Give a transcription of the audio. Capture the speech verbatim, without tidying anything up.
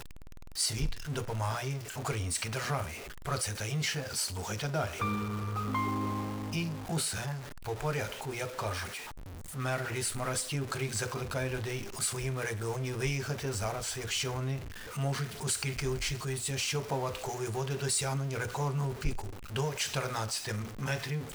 Світ допомагає українській державі. Про це та інше слухайте далі. І усе по порядку, як кажуть. Мер Лісморостів Крік закликає людей у своєму регіоні виїхати зараз, якщо вони можуть, оскільки очікується, що повадкові води досягнуть рекордного піку до чотирнадцяти метрів